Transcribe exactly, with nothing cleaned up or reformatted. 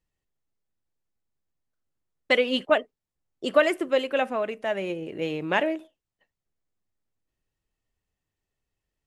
Pero ¿y cuál, y cuál es tu película favorita de, de Marvel?